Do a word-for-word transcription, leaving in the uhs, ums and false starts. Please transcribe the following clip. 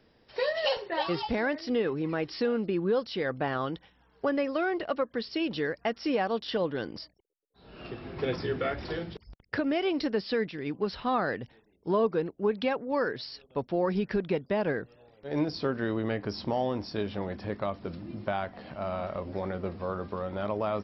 His parents knew he might soon be wheelchair-bound when they learned of a procedure at Seattle Children's. Can I see your back, too? Committing to the surgery was hard. Logan would get worse before he could get better. In the surgery, we make a small incision. We take off the back uh, of one of the vertebrae, and that allows